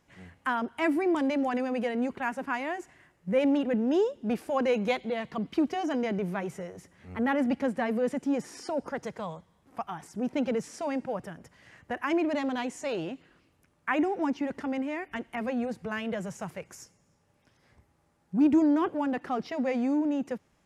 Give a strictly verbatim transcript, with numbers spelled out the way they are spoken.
Um, every Monday morning when we get a new class of hires, they meet with me before they get their computers and their devices. Mm. And that is because diversity is so critical for us. We think it is so important that I meet with them and I say, I don't want you to come in here and ever use blind as a suffix. We do not want a culture where you need to